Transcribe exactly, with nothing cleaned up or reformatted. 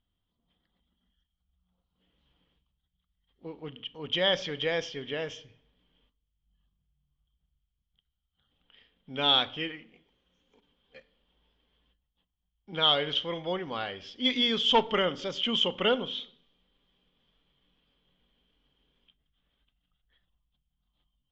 O, o, o Jesse, o Jesse, o Jesse. Não, aquele. Não, eles foram bons demais. E, e os Sopranos? Você assistiu os Sopranos?